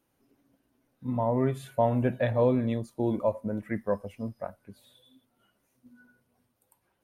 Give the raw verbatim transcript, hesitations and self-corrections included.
Maurice founded a whole new school of military professional practice.